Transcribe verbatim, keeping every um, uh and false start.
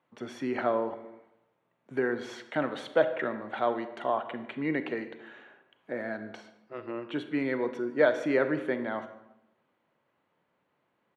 to see how there's kind of a spectrum of how we talk and communicate, and mm-hmm. just being able to, yeah, see everything now